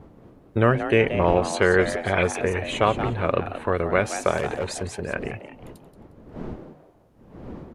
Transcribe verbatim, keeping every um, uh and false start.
Northgate Mall serves as a shopping hub for the west side of Cincinnati.